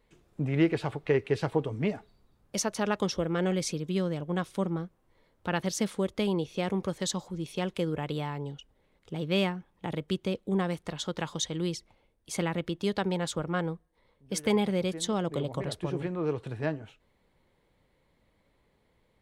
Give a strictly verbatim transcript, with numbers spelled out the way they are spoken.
diría que esa, que, que esa foto es mía. Esa charla con su hermano le sirvió, de alguna forma, para hacerse fuerte e iniciar un proceso judicial que duraría años. La idea, la repite una vez tras otra José Luis, y se la repitió también a su hermano, es tener derecho a lo que le corresponde. Estoy sufriendo desde los trece años.